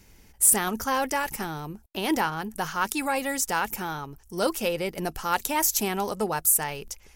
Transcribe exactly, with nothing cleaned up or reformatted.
SoundCloud dot com, and on the hockey writers dot com, located in the podcast channel of the website.